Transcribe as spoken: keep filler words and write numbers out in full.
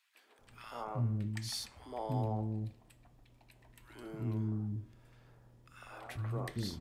Um, small room. Uh, drums.